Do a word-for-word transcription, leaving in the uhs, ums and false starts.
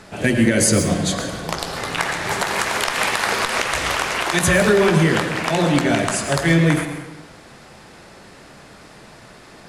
Thank you guys so much. And to everyone here, all of you guys, our family,